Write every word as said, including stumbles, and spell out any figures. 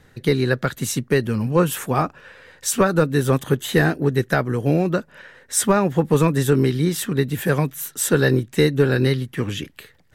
auxquels il a participé de nombreuses fois, soit dans des entretiens ou des tables rondes, soit en proposant des homélies sur les différentes solennités de l'année liturgique.